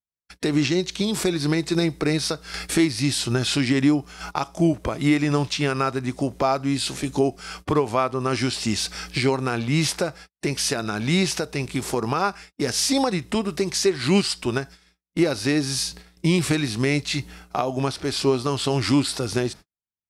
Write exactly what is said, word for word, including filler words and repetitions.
Teve gente que, infelizmente, na imprensa fez isso, né? Sugeriu a culpa, e ele não tinha nada de culpado, e isso ficou provado na justiça. Jornalista tem que ser analista, tem que informar, e, acima de tudo, tem que ser justo, né? E, às vezes, infelizmente, algumas pessoas não são justas, né?